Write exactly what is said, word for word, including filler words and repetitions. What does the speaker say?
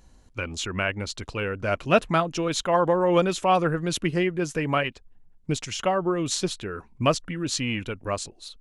Then Sir Magnus declared that, let Mountjoy Scarborough and his father have misbehaved as they might, Mister Scarborough's sister must be received at Brussels.